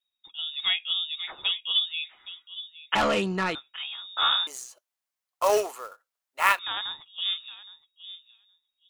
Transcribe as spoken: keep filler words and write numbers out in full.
L A Knight is over. That